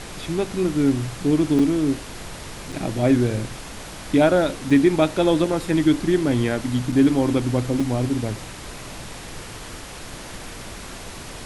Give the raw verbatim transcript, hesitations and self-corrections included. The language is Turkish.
Şimdi hatırladım. Doğru doğru. Ya vay be. Bir ara dediğim bakkala o zaman seni götüreyim ben ya. Bir gidelim orada bir bakalım vardır belki.